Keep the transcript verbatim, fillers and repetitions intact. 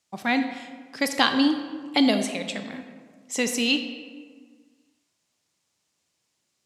Girlfriend, Chris got me a nose hair trimmer. So see,